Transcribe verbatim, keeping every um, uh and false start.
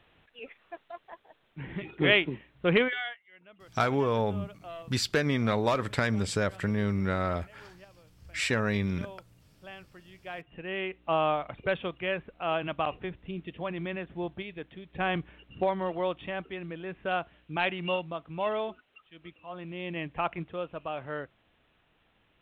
Great. So here we are. Your number I will be spending a lot of time this afternoon uh, sharing. Plan for you guys today. Uh, our special guest uh, in about fifteen to twenty minutes will be the two-time former world champion Melissa Mighty Mo McMorrow. She'll be calling in and talking to us about her